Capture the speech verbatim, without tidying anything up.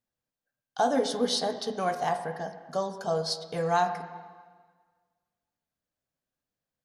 Others were sent to North Africa, Gold Coast, Iraq,